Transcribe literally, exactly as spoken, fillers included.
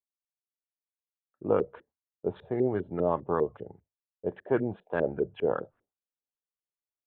Look, the thing was not broken. It couldn't stand the jerk.